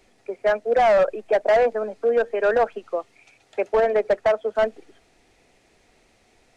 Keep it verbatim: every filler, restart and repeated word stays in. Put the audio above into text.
que se han curado y que a través de un estudio serológico se pueden detectar sus anti